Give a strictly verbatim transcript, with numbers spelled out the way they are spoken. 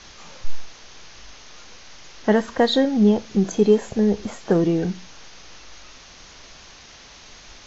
Расскажи мне интересную историю.